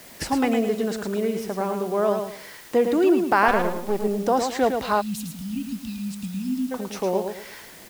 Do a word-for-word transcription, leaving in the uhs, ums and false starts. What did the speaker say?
so many indigenous communities around the world, they're doing battle with industrial powers control